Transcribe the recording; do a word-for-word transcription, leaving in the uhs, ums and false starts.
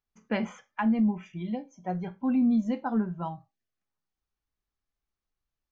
Espèce anémophile, c'est-à-dire pollinisée par le vent.